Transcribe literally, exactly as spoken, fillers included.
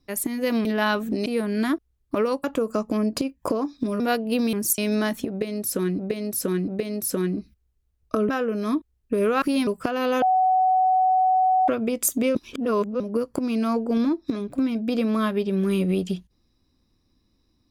yasenze mu Love yonna olw'okwatuuka ku ntikko mu lumba Gimmins Matthew Benson Benson Benson. Olumba luno lwe lwakuyimba lukalala Afrobeats Bill mu gw'ekkumi n'ogumu mu nkumi bbiri mu abiri mu ebiri.